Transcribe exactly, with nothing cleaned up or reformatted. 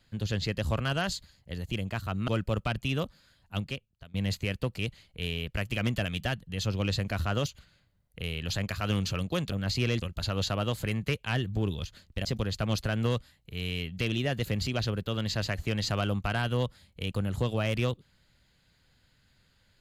puntos en siete jornadas, es decir, encaja más gol por partido, aunque también es cierto que eh, prácticamente a la mitad de esos goles encajados Eh, los ha encajado en un solo encuentro. Aún así, el, el pasado sábado frente al Burgos. Pero pues está mostrando eh, debilidad defensiva, sobre todo en esas acciones a balón parado, eh, con el juego aéreo.